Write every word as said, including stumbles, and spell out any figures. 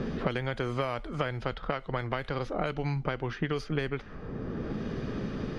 verlängerte Saat seinen Vertrag um ein weiteres Album bei Bushidos Label.